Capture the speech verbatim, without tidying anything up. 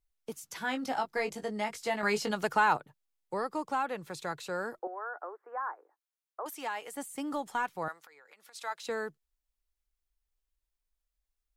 It's time to upgrade to the next generation of the cloud. Oracle Cloud Infrastructure, or O C I. O C I is a single platform for your infrastructure,